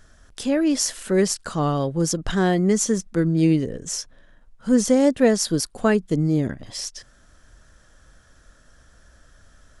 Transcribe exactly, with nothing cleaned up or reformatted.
Carrie's first call was upon Missus Bermudez, whose address was quite the nearest.